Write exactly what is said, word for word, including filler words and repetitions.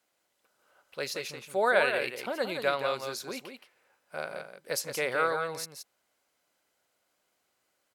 PlayStation four added a ton of new downloads this week. Uh, S N K Heroines,